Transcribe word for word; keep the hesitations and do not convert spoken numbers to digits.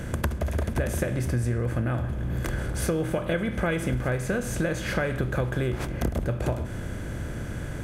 Let's set this to zero for now. So for every price in prices, let's try to calculate the pot.